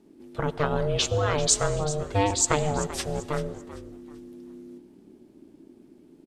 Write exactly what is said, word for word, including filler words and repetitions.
protagonismoa izango dute saio batzuetan.